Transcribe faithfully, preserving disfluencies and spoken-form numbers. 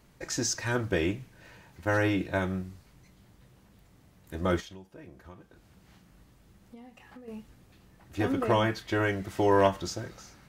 Sexist can be a very um, emotional thing, can't it? Yeah, it can be. Have you ever cried during, before or after sex?